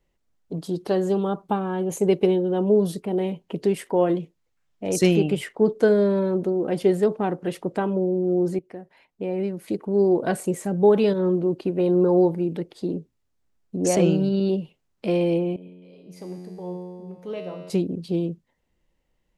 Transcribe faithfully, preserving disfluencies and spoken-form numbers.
de trazer uma paz, assim, dependendo da música, né, que tu escolhe. E aí tu fica Sim. escutando, às vezes eu paro para escutar música, e aí eu fico, assim, saboreando o que vem no meu ouvido aqui. E Sim. aí, é, isso é muito bom, muito legal de, de,